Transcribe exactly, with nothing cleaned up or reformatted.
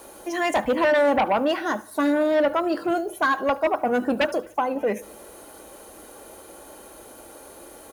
ไม่ใช่จากที่ทะเลแบบว่ามีหาดทรายแล้วก็มีคลื่นซัดแล้วก็แบบตอนกลางคืนก็จุดไฟสวย